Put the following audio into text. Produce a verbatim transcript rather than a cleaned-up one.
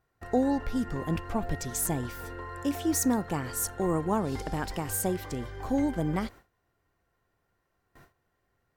All people and property safe. If you smell gas or are worried about gas safety, call the National